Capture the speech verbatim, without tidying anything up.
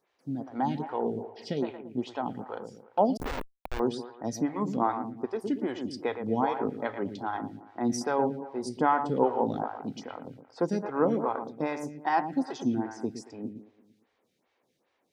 mathematical shape you're starting with. Also, of course, as we move on, the distributions get wider every time, and so they start to overlap each other. So that the robot is at position nine sixty